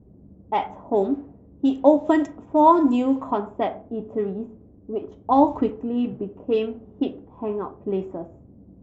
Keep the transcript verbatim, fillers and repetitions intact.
At home, he opened four new concept eateries which all quickly became hip hangout places.